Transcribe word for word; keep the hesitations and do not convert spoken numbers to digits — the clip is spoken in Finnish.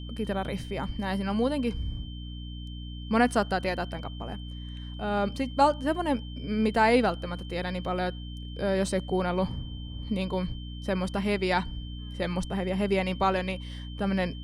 kitarariffi ja näin. Siinä on muutenkin, monet saattaa tietää tämän kappaleen. Öö, Sitten vält- semmoinen, mitä ei välttämättä tiedä niin paljon, öö, jos ei kuunnellut niin kuin semmoista heviä, semmoista heviä, heviä niin paljon, niin tämmönen